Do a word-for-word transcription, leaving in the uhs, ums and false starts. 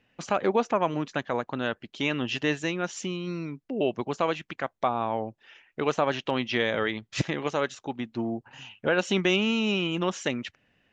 gostava- Eu gostava muito naquela, quando eu era pequeno, de desenho assim, bobo. Eu gostava de Pica-Pau, eu gostava de Tom e Jerry, eu gostava de Scooby-Doo. Eu era assim, bem inocente.